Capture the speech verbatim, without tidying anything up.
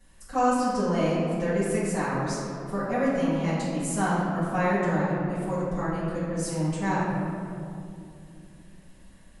caused a delay of thirty-six hours, for everything had to be sun or fire dried before the party could resume travel.